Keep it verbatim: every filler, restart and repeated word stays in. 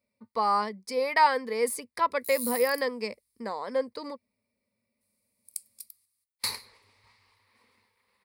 ಅಪ್ಪಾ! ಜೇಡ ಅಂದ್ರೆ ಸಿಕ್ಕಾಪಟ್ಟೆ ಭಯ ನಂಗೆ. ನಾನಂತೂ ಮು